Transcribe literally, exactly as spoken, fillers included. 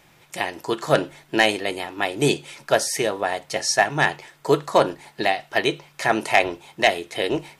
การขุดค้นในระยะใหม่นี้ก็เชื่อว่าจะสามารถขุดค้นและผลิตคำแท่งได้ถึง